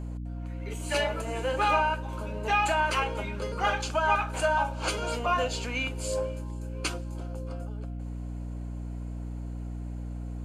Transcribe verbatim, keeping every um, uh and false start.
It's seven o'clock on the dot, I'm in my crop top, in the streets.